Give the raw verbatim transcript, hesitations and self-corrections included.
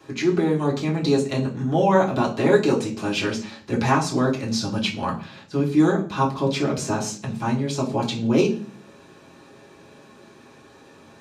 Drew Barrymore, Cameron Diaz, and more about their guilty pleasures, their past work, and so much more. So if you're pop culture obsessed and find yourself watching Wait,